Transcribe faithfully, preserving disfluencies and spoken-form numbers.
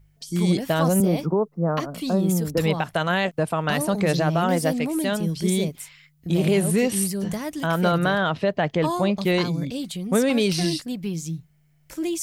Puis dans un de mes groupes, il y a un, un de mes partenaires de formation que j'adore et j'affectionne. Puis il résiste en nommant en fait à quel point que... Il... Oui, oui, mais je...